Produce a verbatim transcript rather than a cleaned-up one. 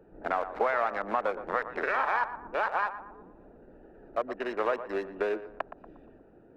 and I'll swear on your mother's virtue. I'm beginning to like you, Aiden Days.